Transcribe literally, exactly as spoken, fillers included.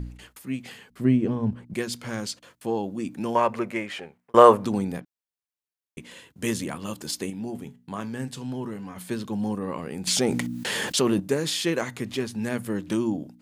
Free, free um guest pass for a week, no obligation. Love doing that. Busy. I love to stay moving. My mental motor and my physical motor are in sync. So the desk shit I could just never do.